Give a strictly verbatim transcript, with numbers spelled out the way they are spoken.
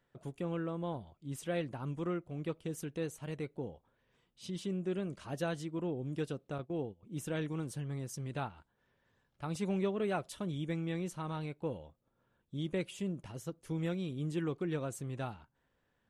국경을 넘어 이스라엘 남부를 공격했을 때 살해됐고 시신들은 가자 지구로 옮겨졌다고 이스라엘군은 설명했습니다. 당시 공격으로 약 천이백 명이 사망했고 이백오십이 명이 인질로 끌려갔습니다.